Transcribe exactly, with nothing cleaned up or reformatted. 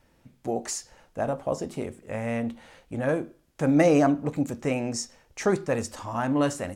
books that are positive. And, you know, for me, I'm looking for things, truth that is timeless and